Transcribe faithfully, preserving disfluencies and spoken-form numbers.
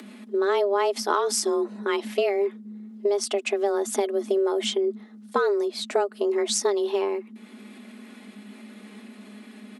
My wife's also, I fear, Mister Travilla said with emotion, fondly stroking her sunny hair.